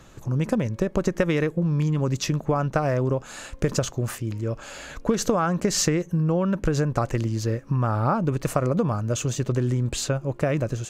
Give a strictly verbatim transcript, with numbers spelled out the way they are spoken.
economicamente, potete avere un minimo di cinquanta euro per ciascun figlio. Questo anche se non presentate l'I S E E, ma dovete fare la domanda sul sito dell'I N P S, ok? Date sul